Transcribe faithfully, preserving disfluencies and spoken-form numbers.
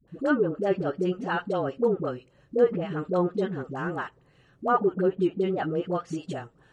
金融制裁政策作為工具，對其行動進行打壓，包括拒絕進入美國市場，